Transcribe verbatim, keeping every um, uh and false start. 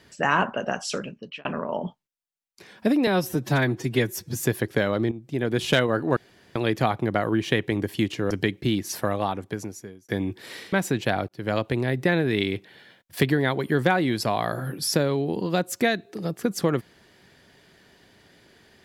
that, but that's sort of the general. I think now's the time to get specific, though. I mean, you know, this show, we're, we're currently talking about reshaping the future is a big piece for a lot of businesses, and message out, developing identity, figuring out what your values are. So let's get let's get sort of